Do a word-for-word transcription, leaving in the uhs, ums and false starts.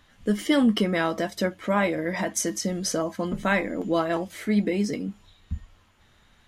The film came out after Pryor had set himself on fire while freebasing.